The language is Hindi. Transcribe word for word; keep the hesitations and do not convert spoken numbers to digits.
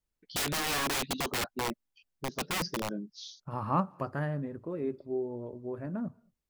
केदार और एक जो गाती है, तुम्हें पता है इसके बारे में? हाँ हाँ, पता है मेरे को। एक वो वो है ना,